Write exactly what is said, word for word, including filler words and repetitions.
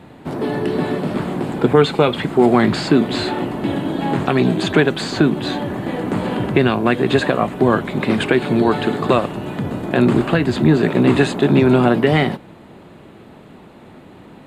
The first clubs, people were wearing suits. I mean, straight up suits. You know, like they just got off work and came straight from work to the club. And we played this music and they just didn't even know how to dance.